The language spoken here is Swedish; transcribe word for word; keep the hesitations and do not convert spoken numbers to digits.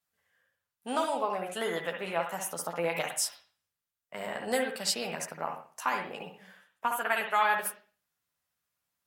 Någon gång i mitt liv vill jag testa att starta eget. Eh, nu kanske är en ganska bra timing. Passade väldigt bra. Jag hade